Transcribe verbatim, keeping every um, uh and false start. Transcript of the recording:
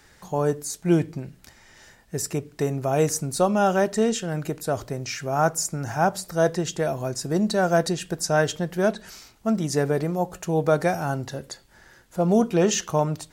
Kreuzblüten. Es gibt den weißen Sommerrettich und dann gibt es auch den schwarzen Herbstrettich, der auch als Winterrettich bezeichnet wird, und dieser wird im Oktober geerntet. Vermutlich kommt